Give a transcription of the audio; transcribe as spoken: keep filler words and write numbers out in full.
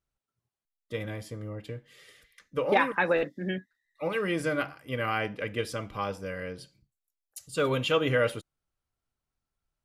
Dana, I assume you were too. The only yeah, reason, I would. Mm-hmm. Only reason, you know, I, I give some pause there is, so when Shelby Harris was